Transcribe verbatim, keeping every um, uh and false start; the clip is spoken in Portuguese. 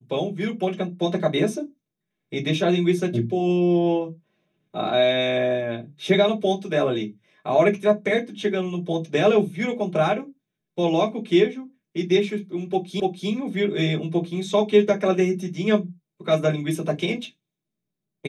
pão, vira o pão de ca- ponta cabeça e deixa a linguiça, tipo, ah, é, chegar no ponto dela ali. A hora que estiver perto de chegando no ponto dela, eu viro ao contrário, coloco o queijo e deixo um pouquinho, pouquinho, viro- eh, um pouquinho, só o queijo dá aquela derretidinha por causa da linguiça tá quente.